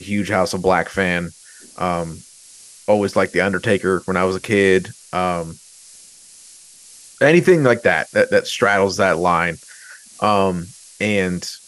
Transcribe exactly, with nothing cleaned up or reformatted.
huge House of Black fan. Um, always liked The Undertaker when I was a kid. Um, anything like that, that, that straddles that line. Um, and